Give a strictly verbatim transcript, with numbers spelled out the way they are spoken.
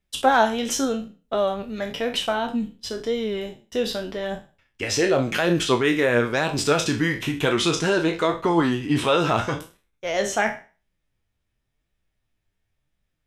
spørger hele tiden, og man kan jo ikke svare dem, så det, det er jo sådan, det er. Ja, selvom Grimstrup ikke er verdens største by, kan du så stadigvæk godt gå i, i fred her? Ja, sagt.